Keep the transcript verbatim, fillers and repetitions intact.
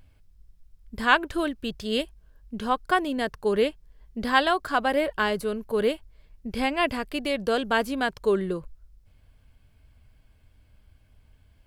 ঢাকঢোল পিটিয়ে, ঢক্কানিনাদ করে, ঢালাও খাবারের আয়োজন করে ঢ্যাঙাঢাকিদের দল বাজিমাত করল।